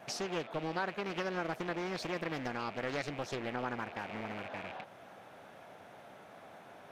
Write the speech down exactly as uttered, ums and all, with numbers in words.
Sigue, como marquen y queden en la ración de navideño sería tremendo. No, pero ya es imposible, no van a marcar, no van a marcar.